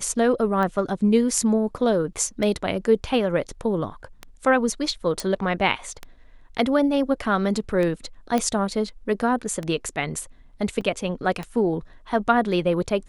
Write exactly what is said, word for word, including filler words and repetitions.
slow arrival of new small clothes made by a good tailor at Porlock, for I was wishful to look my best, and when they were come and approved, I started, regardless of the expense, and forgetting, like a fool, how badly they would take